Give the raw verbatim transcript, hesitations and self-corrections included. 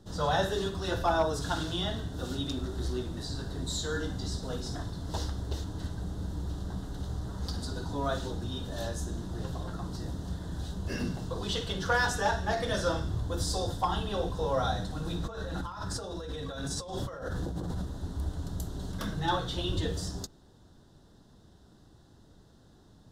So as the nucleophile is coming in, the leaving group is leaving. This is a concerted displacement. And so the chloride will leave as the nucleophile comes in. But we should contrast that mechanism with sulfonyl chlorides. When we put an oxo ligand on sulfur, now it changes.